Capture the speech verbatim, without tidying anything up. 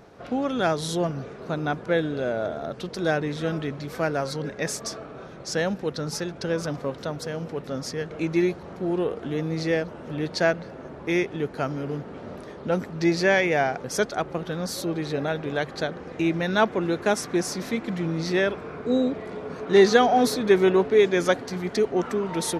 Pour la zone qu'on appelle euh, toute la région de Difa, la zone Est, c'est un potentiel très important, c'est un potentiel hydrique pour le Niger, le Tchad et le Cameroun. Donc déjà, il y a cette appartenance sous-régionale du lac Tchad. Et maintenant, pour le cas spécifique du Niger, où les gens ont su développer des activités autour de ce